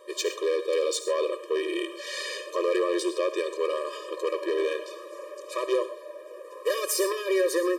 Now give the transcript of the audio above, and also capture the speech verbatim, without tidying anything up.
e cerco di aiutare la squadra, poi quando arrivano i risultati è ancora, ancora più evidente. Fabio? Grazie Mario, siamo in